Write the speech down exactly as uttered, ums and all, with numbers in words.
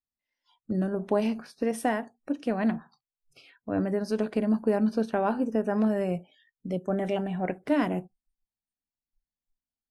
No lo puedes expresar porque, bueno, obviamente nosotros queremos cuidar nuestro trabajo y tratamos de, de poner la mejor cara.